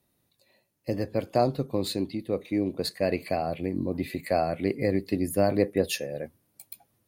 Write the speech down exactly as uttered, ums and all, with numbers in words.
Ed è pertanto consentito a chiunque scaricarli, modificarli e riutilizzarli a piacere.